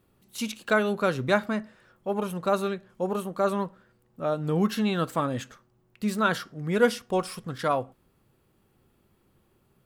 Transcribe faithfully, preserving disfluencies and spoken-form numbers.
всички, как да го кажа, бяхме образно, казали, образно казано а, научени на това нещо. Ти знаеш, умираш, почваш от начало.